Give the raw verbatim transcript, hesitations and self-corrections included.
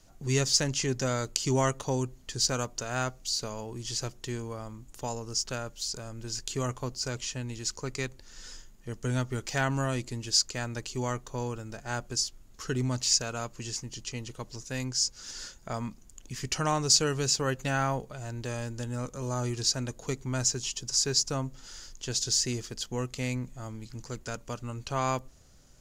We have sent you the Q R code to set up the app, so you just have to um, follow the steps. Um, there's a Q R code section. You just click it. You bring up your camera. You can just scan the Q R code, and the app is pretty much set up. We just need to change a couple of things. Um, if you turn on the service right now, and, uh, and then it'll allow you to send a quick message to the system just to see if it's working. Um, you can click that button on top.